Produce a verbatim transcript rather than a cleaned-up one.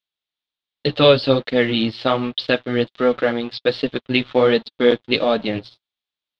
It also carries some separate programming specifically for its Berkeley audience.